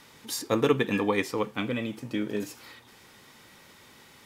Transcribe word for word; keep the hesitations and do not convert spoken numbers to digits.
a little bit in the way, so what I'm going to need to do is